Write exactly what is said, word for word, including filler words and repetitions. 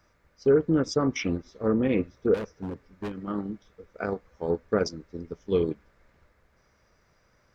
Certain assumptions are made to estimate the amount of alcohol present in the fluid.